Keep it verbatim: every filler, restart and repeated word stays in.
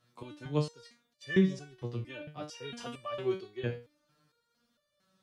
그거 들고 갔을 때 제일 인상 깊었던 게 아 제일 자주 많이 보였던 게